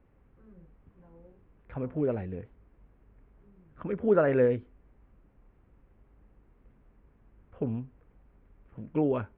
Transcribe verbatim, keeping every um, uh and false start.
เขาไม่พูดอะไรเลยเขาไม่พูดอะไรเลยผมผมกลัว